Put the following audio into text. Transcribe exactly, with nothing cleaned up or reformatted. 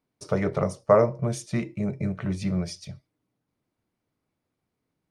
достает транспарентности и инклюзивности.